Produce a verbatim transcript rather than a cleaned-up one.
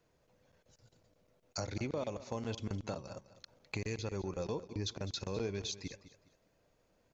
Arriba a la font esmentada, que és abeurador i descansador de bestiar.